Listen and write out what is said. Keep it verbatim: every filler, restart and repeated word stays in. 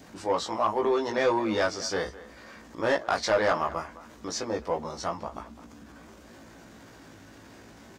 before some ahoro nyina ewu yi asese me achare amaba me se me problem sam papa